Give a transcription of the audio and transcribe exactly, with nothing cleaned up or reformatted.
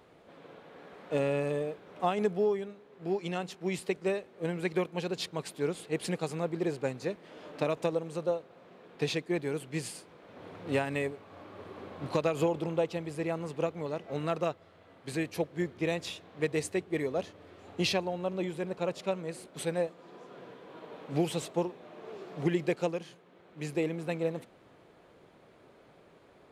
Ee, aynı bu oyun, bu inanç, bu istekle önümüzdeki dört maça da çıkmak istiyoruz. Hepsini kazanabiliriz bence. Taraftarlarımıza da teşekkür ediyoruz. Biz yani bu kadar zor durumdayken bizleri yalnız bırakmıyorlar. Onlar da bize çok büyük direnç ve destek veriyorlar. İnşallah onların da yüzlerini kara çıkarmayız. Bu sene Bursaspor bu ligde kalır. Biz de elimizden gelenin